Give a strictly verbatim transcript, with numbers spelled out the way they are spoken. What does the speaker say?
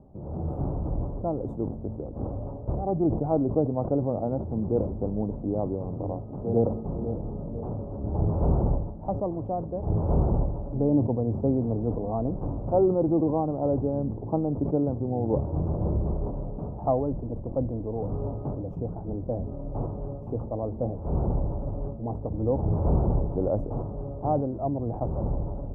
كان الأسلوب استفزاز. رجل الاتحاد الكويتي ما كلفون على نفسهم درع يسلمونك إياه بيوم المباراة. درع. حصل مشادة بينك وبين السيد مرزوق الغانم. خل مرزوق الغانم على جنب وخلنا نتكلم في موضوع. حاولت انك تقدم دروع الى الشيخ احمد الفهد، الشيخ طلال الفهد، وما استقبلوك للاسف. هذا الامر اللي حصل.